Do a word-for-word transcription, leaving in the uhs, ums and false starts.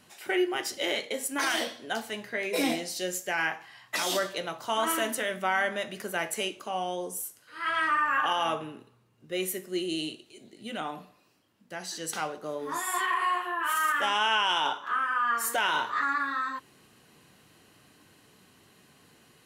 pretty much it. It's not nothing crazy. It's just that I work in a call center environment because I take calls. Um, basically, you know, that's just how it goes. Stop. Stop.